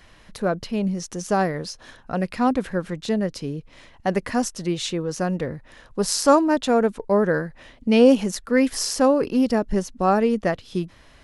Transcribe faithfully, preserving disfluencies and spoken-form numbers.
to obtain his desires on account of her virginity and the custody she was under, was so much out of order, nay, his grief so eat up his body, that he